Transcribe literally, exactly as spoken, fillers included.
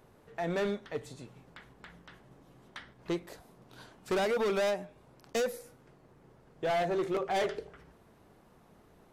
M M H G. ठीक, फिर आगे बोल रहा है इफ, या ऐसे लिख लो एट